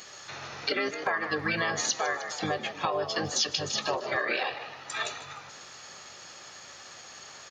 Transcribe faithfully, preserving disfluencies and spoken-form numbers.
It is part of the Reno-Sparks Metropolitan Statistical Area.